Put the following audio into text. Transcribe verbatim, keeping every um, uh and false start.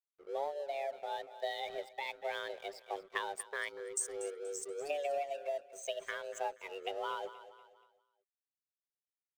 known there, but uh, his background is from Palestine. It's, it's really, really good to see Hamza and Bilal